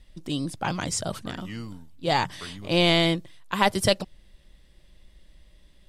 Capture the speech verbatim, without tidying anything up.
things by myself now. For you. Yeah. For you. And I had to take